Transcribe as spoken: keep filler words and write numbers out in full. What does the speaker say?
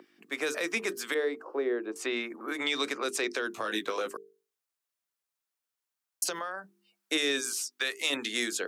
Because I think it's very clear to see when you look at, let's say, third-party delivery. Customer is the end user.